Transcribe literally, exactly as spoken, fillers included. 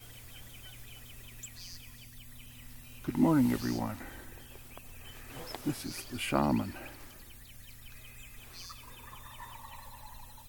Good morning, everyone. This is the shaman.